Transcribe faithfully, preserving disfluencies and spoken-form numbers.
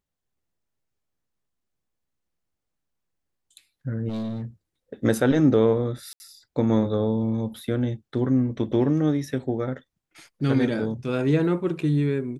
Ahí me salen dos, como dos opciones. Turno, tu turno dice jugar. No, Salen mira, dos. todavía no porque yo